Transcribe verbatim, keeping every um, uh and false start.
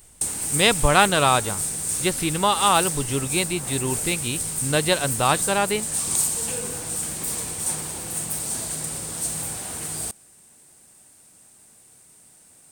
में बड़ा नराज आं जे सिनेमा हाल बजुर्गें दी जरूरतें गी नजरअंदाज करा दे न।